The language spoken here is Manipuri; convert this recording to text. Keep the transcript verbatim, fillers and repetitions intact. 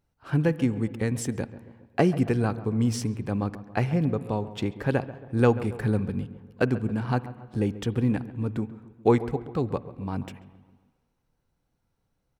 ꯍꯟꯗꯛꯀꯤ ꯋꯤꯛꯑꯦꯟꯗꯁꯤꯗ ꯑꯩꯒꯤꯗ ꯂꯥꯛꯄ ꯃꯤꯁꯤꯡꯒꯤꯗꯃꯛ ꯑꯍꯦꯟꯕ ꯄꯥꯎ-ꯆꯦ ꯈꯔ ꯂꯧꯒꯦ ꯈꯜꯂꯝꯕꯅꯤ ꯑꯗꯨꯕꯨ ꯅꯍꯥꯛ ꯂꯩꯇ꯭ꯔꯕꯅꯤꯅ ꯃꯗꯨ ꯑꯣꯏꯊꯣꯛꯇꯧꯕ ꯃꯥꯟꯗ꯭ꯔꯦ꯫